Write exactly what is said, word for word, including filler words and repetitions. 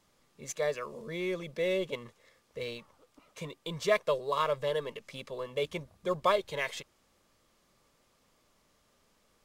These guys are really big, and they can inject a lot of venom into people, and they can their bite can actually